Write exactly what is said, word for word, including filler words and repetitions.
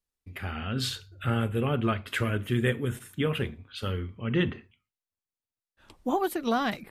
cars uh, that I'd like to try to do that with yachting. So I did. What was it like